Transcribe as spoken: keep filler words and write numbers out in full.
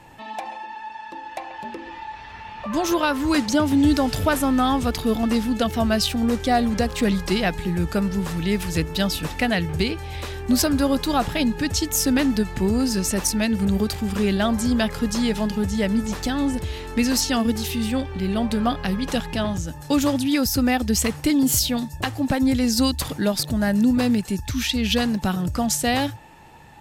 Bonjour à vous et bienvenue dans trois en un, votre rendez-vous d'information locale ou d'actualité, appelez-le comme vous voulez, vous êtes bien sur Canal B. Nous sommes de retour après une petite semaine de pause. Cette semaine, vous nous retrouverez lundi, mercredi et vendredi à midi quinze, mais aussi en rediffusion les lendemains à huit heures quinze. Aujourd'hui, au sommaire de cette émission, accompagner les autres lorsqu'on a nous-mêmes été touchés jeunes par un cancer,